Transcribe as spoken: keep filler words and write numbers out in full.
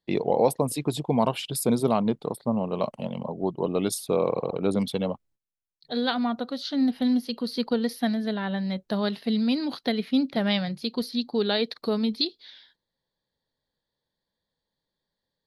إيه، واصلا سيكو سيكو ما اعرفش لسه نزل على النت اصلا ولا لا، يعني موجود ولا لسه لازم سينما؟ لا، ما اعتقدش ان فيلم سيكو سيكو لسه نزل على النت. هو الفيلمين مختلفين تماما. سيكو سيكو لايت كوميدي.